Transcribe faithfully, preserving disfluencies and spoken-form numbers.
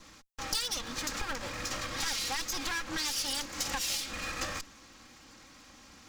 Dang it, it's recorded. Oh, that's a dark match, champ. Okay.